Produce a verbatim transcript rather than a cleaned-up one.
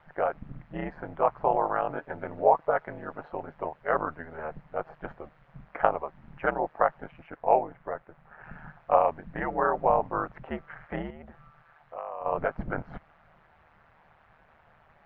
It's got geese and ducks all around it, and then walk back into your facilities. Don't ever do that. That's just a kind of a general practice you should always practice. Uh, be aware of wild birds. Keep feed uh, that's been